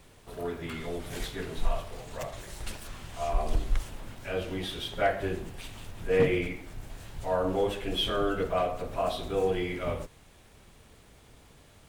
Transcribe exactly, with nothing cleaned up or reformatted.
for the old Fitzgibbons Hospital property. Um, as we suspected, they are most concerned about the possibility of